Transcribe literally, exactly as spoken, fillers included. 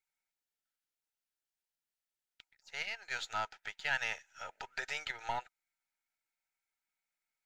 Şeye ne diyorsun abi peki? Hani e, bu dediğin gibi